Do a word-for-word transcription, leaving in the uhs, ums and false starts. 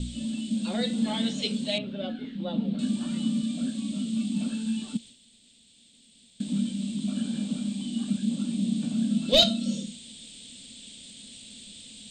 I heard promising things about this level. Whoops!